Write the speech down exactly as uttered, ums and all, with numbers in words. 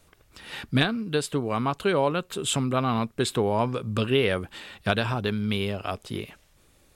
Men det stora materialet, som bland annat består av brev, ja, det hade mer att ge.